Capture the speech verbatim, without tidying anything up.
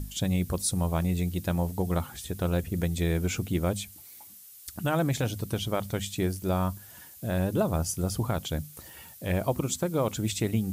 i podsumowanie. Dzięki temu w Google'ach się to lepiej będzie wyszukiwać. No ale myślę, że to też wartość jest dla, dla Was, dla słuchaczy. Oprócz tego oczywiście link